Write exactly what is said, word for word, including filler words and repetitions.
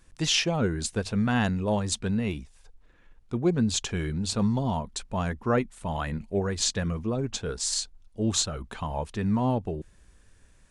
This shows that a man lies beneath. The women's tombs are marked by a grapevine or a stem of lotus, also carved in marble.